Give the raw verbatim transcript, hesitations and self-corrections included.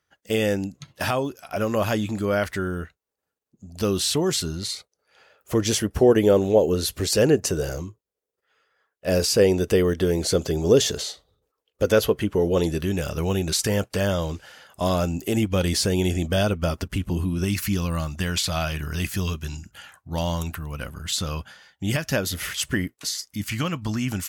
And how, I don't know how you can go after those sources for just reporting on what was presented to them as saying that they were doing something malicious. But that's what people are wanting to do now. They're wanting to stamp down on anybody saying anything bad about the people who they feel are on their side or they feel have been wronged or whatever. So you have to have some free, if you're going to believe in